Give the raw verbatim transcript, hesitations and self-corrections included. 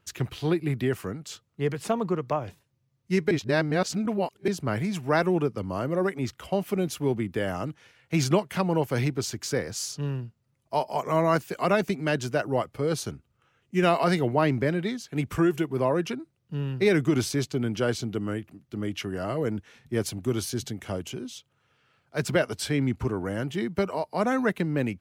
It's completely different. Yeah, but some are good at both. Yeah, but now listen to what is, mate. He's rattled at the moment. I reckon his confidence will be down. He's not coming off a heap of success. Mm. I, I, I, th- I don't think Madge is that right person. You know, I think a Wayne Bennett is, and he proved it with Origin. Mm. He had a good assistant in Jason Demetrio, and he had some good assistant coaches. It's about the team you put around you, but I, I don't reckon many